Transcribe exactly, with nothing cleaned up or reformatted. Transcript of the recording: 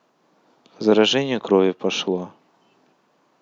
заражение крови пошло